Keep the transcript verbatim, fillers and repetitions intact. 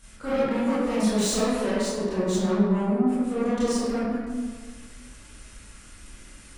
Could it be that things were so fixed that there was no room for further disappointment?